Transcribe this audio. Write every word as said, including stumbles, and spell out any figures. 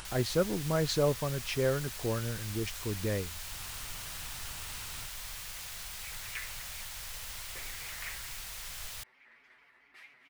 I settled myself on a chair in a corner and wished for day.